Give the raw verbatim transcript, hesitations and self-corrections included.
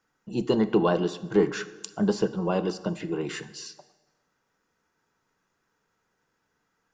Ethernet to wireless bridge under certain wireless configurations.